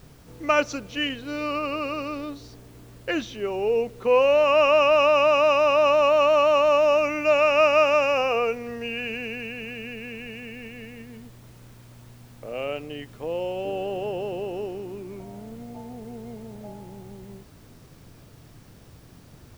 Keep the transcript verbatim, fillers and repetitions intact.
Master Jesus, it's your call on me, and he called